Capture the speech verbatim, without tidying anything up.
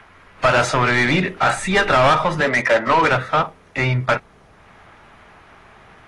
Para sobrevivir hacía trabajos de mecanógrafa e impartía